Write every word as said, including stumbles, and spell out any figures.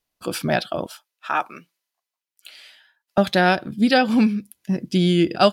Griff mehr drauf haben. Auch da wiederum die, auch